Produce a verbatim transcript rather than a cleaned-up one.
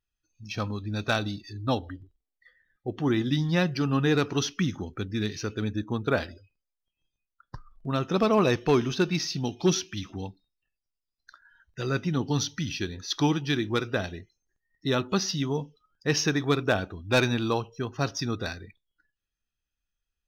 diciamo, di natali nobili. Oppure il lignaggio non era prospicuo, per dire esattamente il contrario. Un'altra parola è poi l'usatissimo cospicuo, dal latino conspicere, scorgere, guardare, e al passivo essere guardato, dare nell'occhio, farsi notare.